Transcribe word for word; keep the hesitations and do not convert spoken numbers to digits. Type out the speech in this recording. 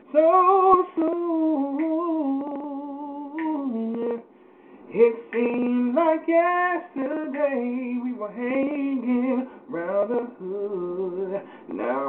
so soon. It seemed like yesterday we were hanging round the hood. Now